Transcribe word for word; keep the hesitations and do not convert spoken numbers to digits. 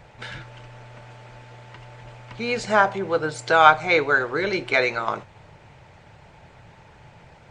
He's happy with his dog. Hey, we're really getting on.